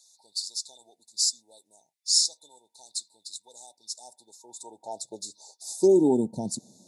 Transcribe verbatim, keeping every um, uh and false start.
consequences. That's kind of what we can see right now. Second order consequences. What happens after the first order consequences? Third order consequences.